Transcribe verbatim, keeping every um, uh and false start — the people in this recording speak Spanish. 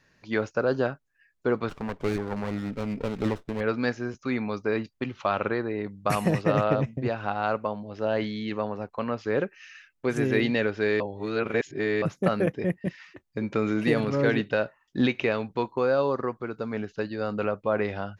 que iba a estar allá, pero pues como te digo, como el- en- en los primeros meses estuvimos de despilfarre, de vamos a viajar, vamos a ir, vamos a conocer, pues ese Sí, dinero se bajó de res eh, bastante. Entonces qué digamos que rollo. ahorita le queda un poco de ahorro, pero también le está ayudando a la pareja